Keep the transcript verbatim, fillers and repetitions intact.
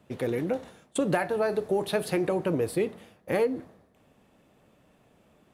calendar. So that is why the courts have sent out a message, and